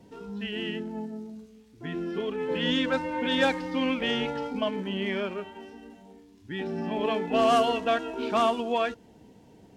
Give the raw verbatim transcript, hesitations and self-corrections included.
Si, visur dzīves prieks un līksma mier, visur valda čaloj